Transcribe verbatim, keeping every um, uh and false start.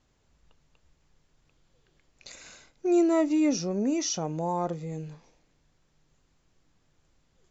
ненавижу миша марвин